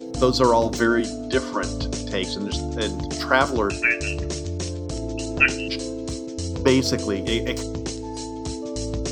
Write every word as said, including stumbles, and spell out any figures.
those are all very different takes, and, and Traveler basically it, it